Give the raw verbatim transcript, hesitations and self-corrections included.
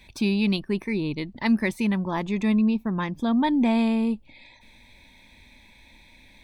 to Uniquely Created. I'm Chrissy, and I'm glad you're joining me for Mindflow Monday.